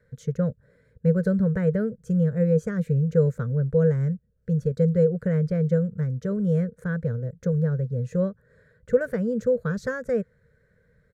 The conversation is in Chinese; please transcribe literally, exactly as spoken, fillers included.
持重。美国总统拜登今年二月下旬就访问波兰，并且针对乌克兰战争满周年发表了重要的演说。除了反映出华沙在